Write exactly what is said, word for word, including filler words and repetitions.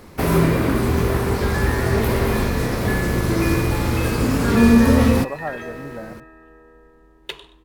صراحة جميلة يعني.